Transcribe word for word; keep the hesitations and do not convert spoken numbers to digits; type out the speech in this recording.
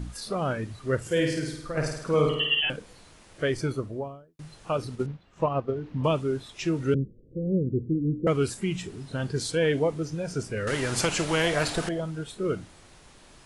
sides, where faces pressed close, faces of wives, husbands, fathers, mothers, children, to see each other's features and to say what was necessary in such a way as to be understood.